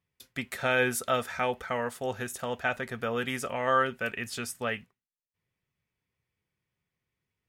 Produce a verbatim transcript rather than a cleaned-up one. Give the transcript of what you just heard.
because of how powerful his telepathic abilities are that it's just like